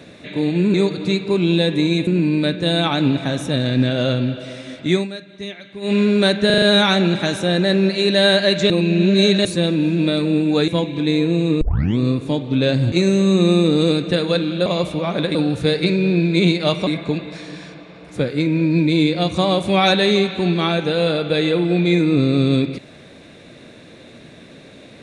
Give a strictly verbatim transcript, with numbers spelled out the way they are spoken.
يؤتي كل ذي متاعا حسنا يمتعكم متاعا حسنا إلى أجل مسمى وفضل فضله إن تولوا عليه فإني أخافكم فإني أخاف عليكم عذاب يوم